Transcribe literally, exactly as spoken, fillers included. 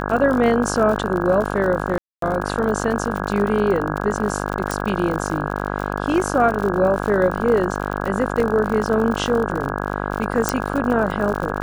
Other men saw to the welfare of their dogs from a sense of duty and business expediency. He saw to the welfare of his as if they were his own children, because he could not help it.